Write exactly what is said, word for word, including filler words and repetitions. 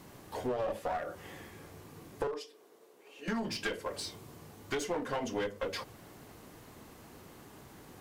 qualifier. First, huge difference. This one comes with a